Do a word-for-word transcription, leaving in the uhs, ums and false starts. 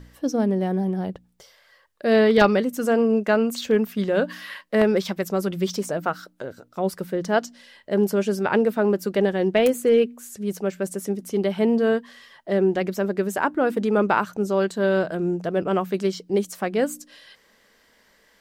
für so eine Lerneinheit? Äh, ja, um ehrlich zu sein, ganz schön viele. Ähm, ich habe jetzt mal so die wichtigsten einfach äh, rausgefiltert. Ähm, zum Beispiel sind wir angefangen mit so generellen Basics, wie zum Beispiel das Desinfizieren der Hände. Ähm, da gibt es einfach gewisse Abläufe, die man beachten sollte, ähm, damit man auch wirklich nichts vergisst.